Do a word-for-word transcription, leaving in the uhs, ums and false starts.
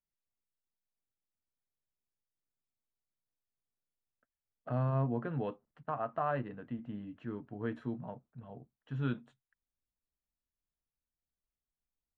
呃，我跟我大大一点的弟弟就不会出毛毛，就是